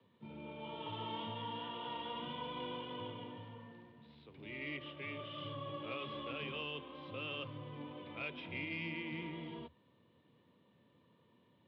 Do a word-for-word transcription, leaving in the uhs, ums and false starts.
Слышишь, раздается ночи.